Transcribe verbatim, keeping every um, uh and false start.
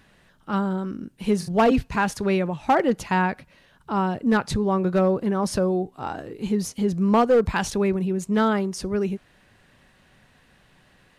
Um, his wife passed away of a heart attack uh, not too long ago, and also uh, his his mother passed away when he was nine. So really, his